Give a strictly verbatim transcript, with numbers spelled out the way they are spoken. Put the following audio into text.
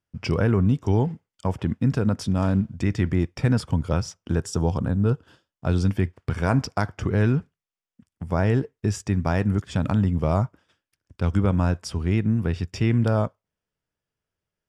Joel und Nico auf dem internationalen D T B-Tenniskongress letzte Wochenende. Also sind wir brandaktuell, weil es den beiden wirklich ein Anliegen war, darüber mal zu reden, welche Themen da